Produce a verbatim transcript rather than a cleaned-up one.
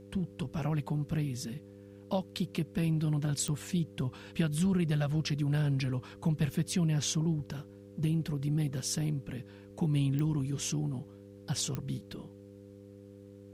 tutto parole comprese, occhi che pendono dal soffitto, più azzurri della voce di un angelo, con perfezione assoluta, dentro di me da sempre, come in loro io sono assorbito.